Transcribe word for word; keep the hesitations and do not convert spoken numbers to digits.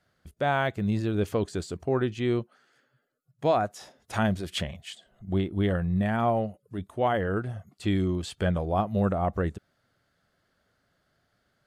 back, and these are the folks that supported you. But times have changed. We we are now required to spend a lot more to operate the